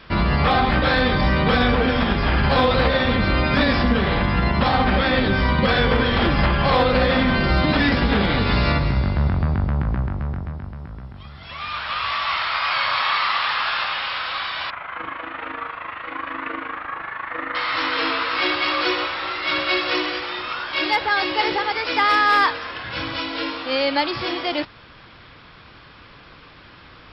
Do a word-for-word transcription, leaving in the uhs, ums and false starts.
マリシンゼル